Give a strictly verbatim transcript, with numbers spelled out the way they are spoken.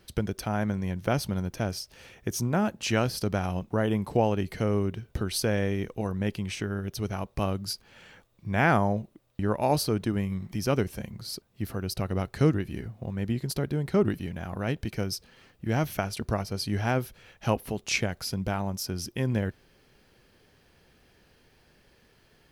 spend the time and the investment in the tests, it's not just about writing quality code per se or making sure it's without bugs. Now you're also doing these other things. You've heard us talk about code review. Well, maybe you can start doing code review now, right? Because you have faster process, you have helpful checks and balances in there.